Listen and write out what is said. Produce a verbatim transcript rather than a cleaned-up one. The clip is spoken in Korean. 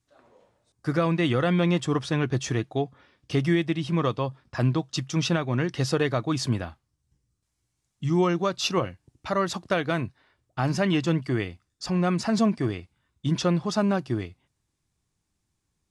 그 가운데 열한 명의 졸업생을 배출했고 개교회들이 힘을 얻어 단독 집중신학원을 개설해 가고 있습니다. 유월과 칠월, 팔월 석 달간 안산 예전교회, 성남 산성교회, 인천 호산나교회,